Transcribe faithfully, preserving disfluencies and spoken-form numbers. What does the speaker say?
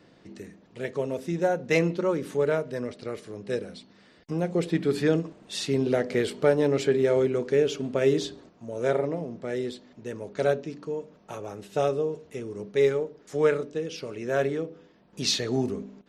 reconocida dentro y fuera de nuestras fronteras. Una Constitución sin la que España no sería hoy lo que es, un país moderno, un país democrático, avanzado, europeo, fuerte, solidario y seguro.